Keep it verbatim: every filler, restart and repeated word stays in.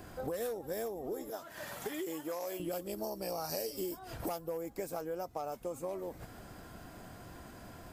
Veo, veo, oiga, y yo, y yo ahí mismo me bajé y cuando vi que salió el aparato solo,